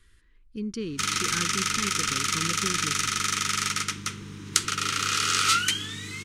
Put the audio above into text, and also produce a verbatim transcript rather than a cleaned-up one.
Indeed, she argued favourably from the board meeting.